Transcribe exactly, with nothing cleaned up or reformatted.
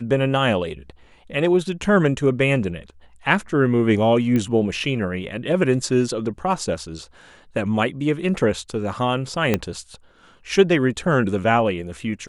had been annihilated, and it was determined to abandon it, after removing all usable machinery and evidences of the processes that might be of interest to the Han scientists should they return to the valley in the future.